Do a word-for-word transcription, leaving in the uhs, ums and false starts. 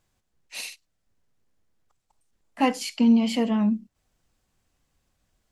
Kaç gün yaşarım?